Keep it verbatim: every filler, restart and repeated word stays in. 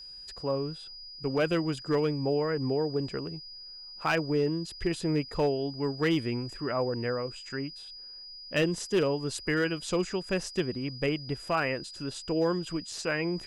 close. The weather was growing more and more winterly. High winds, piercingly cold, were raving through our narrow streets, and still the spirit of social festivity bade defiance to the storms which sang